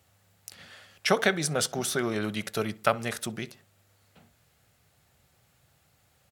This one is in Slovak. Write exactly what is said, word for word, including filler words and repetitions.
Čo keby sme skúsili ľudí, ktorí tam nechcú byť?